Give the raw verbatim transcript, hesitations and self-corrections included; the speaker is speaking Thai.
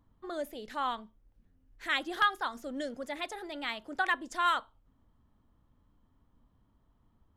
มือสีทองหายที่ห้องสองศูนย์หนึ่งคุณจะให้ฉันทำยังไงคุณต้องรับผิดชอบ